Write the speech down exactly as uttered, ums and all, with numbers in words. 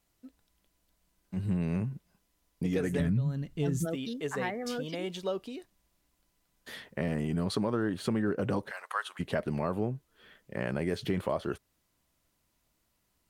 Mm-hmm. Yet again, their villain is the is a teenage Loki. And you know, some other some of your adult counterparts would be Captain Marvel, and I guess Jane Foster.